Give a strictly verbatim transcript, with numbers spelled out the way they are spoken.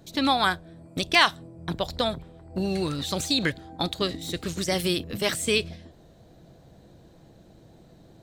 justement un écart important ou euh, sensible entre ce que vous avez versé